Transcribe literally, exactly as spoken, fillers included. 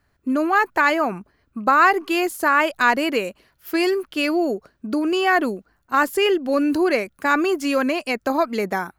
ᱱᱚᱣᱟ ᱛᱟᱭᱚᱢ ᱵᱟᱨ ᱜᱮ ᱥᱟᱭ ᱟᱨᱮ ᱨᱮ ᱯᱷᱤᱞᱢ ᱠᱮᱣᱩ ᱫᱩᱱᱤᱭᱟᱨᱩ ᱟᱥᱤᱞ ᱵᱚᱱᱫᱷᱩ ᱨᱮ ᱠᱟᱹᱢᱤ ᱡᱤᱭᱚᱱᱮ ᱮᱛᱚᱦᱚᱵ ᱞᱮᱫᱟ ᱾